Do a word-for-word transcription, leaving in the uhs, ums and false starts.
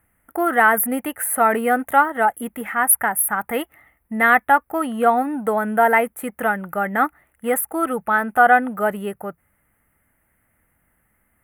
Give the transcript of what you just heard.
को राजनीतिक षड्यन्त्र र इतिहासका साथै नाटकको यौन द्वन्द्वलाई चित्रण गर्न यसको रूपान्तरण गरिएको